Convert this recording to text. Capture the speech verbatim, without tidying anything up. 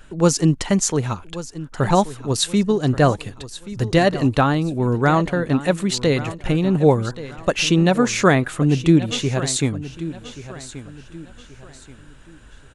was intensely hot. Her health was feeble and delicate. The dead and dying were around her in every stage of pain and horror, but she never shrank from the duty she had assumed.